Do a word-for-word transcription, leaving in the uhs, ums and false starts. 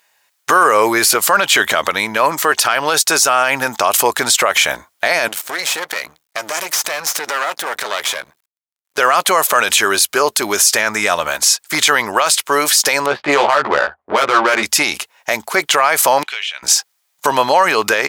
Burrow is a furniture company known for timeless design and thoughtful construction, and free shipping, and that extends to their outdoor collection. Their outdoor furniture is built to withstand the elements, featuring rust-proof stainless steel hardware, weather-ready teak, and quick-dry foam cushions. For Memorial Day,